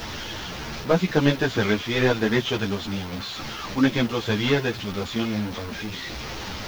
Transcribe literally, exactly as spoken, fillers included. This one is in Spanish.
Básicamente se refiere al derecho de los niños. Un ejemplo sería la explotación infantil.